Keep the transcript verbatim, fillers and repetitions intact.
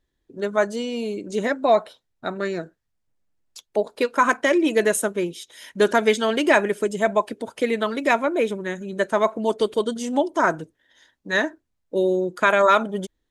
Levar de, de reboque amanhã. Porque o carro até liga dessa vez. Da outra vez não ligava, ele foi de reboque porque ele não ligava mesmo, né? Ainda tava com o motor todo desmontado, né? O cara lá do